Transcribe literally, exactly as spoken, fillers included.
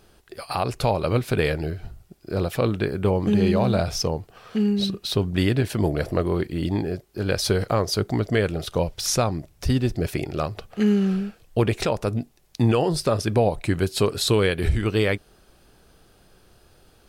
Ja, allt talar väl för det nu. I alla fall det, de, mm. det jag läser om. Mm. Så, så blir det förmodligen att man går in eller sö, ansöker om ett medlemskap samtidigt med Finland. Mm. Och det är klart att någonstans i bakhuvudet så, så är det hur reagerar